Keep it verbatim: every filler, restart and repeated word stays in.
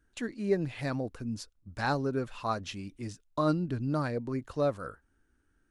Doctor Ian Hamilton's Ballad of Hadji is undeniably clever.